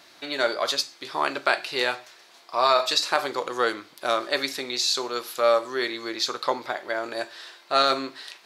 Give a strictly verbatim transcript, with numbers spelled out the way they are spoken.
You know, I just behind the back here, I just haven't got the room. Um, everything is sort of uh, really, really sort of compact round there. Um,